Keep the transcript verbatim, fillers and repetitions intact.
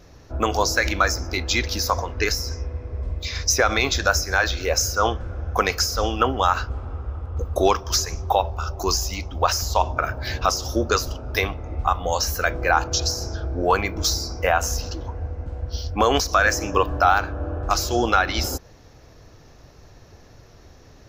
não consegue mais impedir que isso aconteça. Se a mente dá sinais de reação, conexão não há. O corpo sem copa, cozido, assopra. As rugas do tempo, amostra grátis. O ônibus é asilo. Mãos parecem brotar, assou o nariz.